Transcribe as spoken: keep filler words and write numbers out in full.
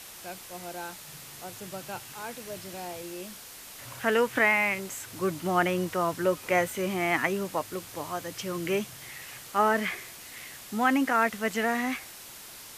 का कोहरा और सुबह का आठ बज रहा है ये। Hello friends, good morning. तो आप लोग कैसे हैं? आई होप आप लोग बहुत अच्छे होंगे। और मॉर्निंग का आठ बज रहा है